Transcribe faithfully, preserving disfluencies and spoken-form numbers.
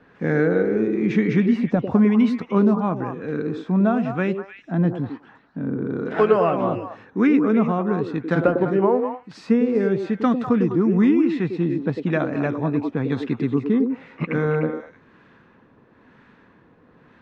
Euh, je, je dis que c'est un Premier ministre honorable. Euh, son âge va être un atout. Euh, honorable. Alors, oui, honorable. C'est un, un compliment. C'est euh, c'est entre les deux. Oui, c'est parce qu'il a la grande expérience qui est évoquée. Euh,